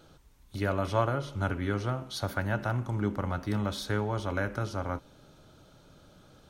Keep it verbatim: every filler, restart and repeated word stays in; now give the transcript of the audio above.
I aleshores, nerviosa, s'afanyà tant com li ho permetien les seues aletes a retornar.